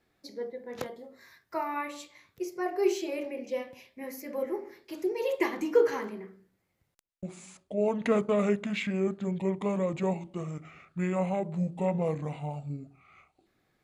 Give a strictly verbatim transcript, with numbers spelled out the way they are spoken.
मुसीबत में पड़ जाती हूँ। काश इस बार कोई शेर मिल जाए, मैं उससे बोलूँ कि तुम मेरी दादी को खा लेना। कौन कहता है कि शेर जंगल का राजा होता है? मैं यहाँ भूखा मर रहा हूँ।